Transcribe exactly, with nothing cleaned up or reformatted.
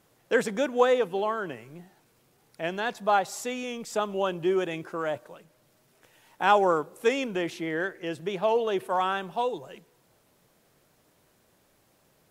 There's a good way of learning, and that's by seeing someone do it incorrectly. Our theme this year is Be Holy, for I am holy.